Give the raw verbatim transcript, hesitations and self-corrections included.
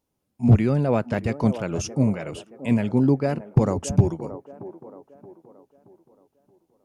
Murió en la batalla contra los húngaros, en algún lugar por Augsburgo.